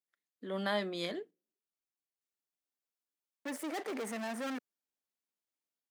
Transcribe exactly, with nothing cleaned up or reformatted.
¿Luna de miel? Pues fíjate que se me hace un